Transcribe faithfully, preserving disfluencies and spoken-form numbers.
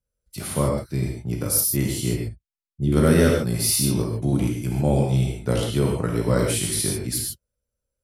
Артефакты, недоспехи, невероятная сила бури и молний, дождем проливающихся из